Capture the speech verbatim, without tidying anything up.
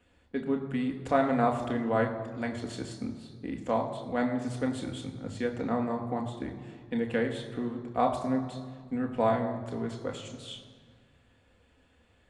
It would be time enough to invite Laing's assistance, he thought, when Missus Bensusan, as yet an unknown quantity in the case, proved obstinate in replying to his questions.